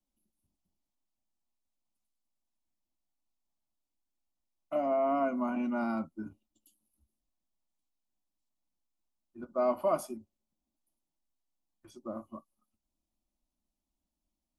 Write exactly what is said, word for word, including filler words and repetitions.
Ah, imagínate. Eso estaba fácil. Eso estaba fácil.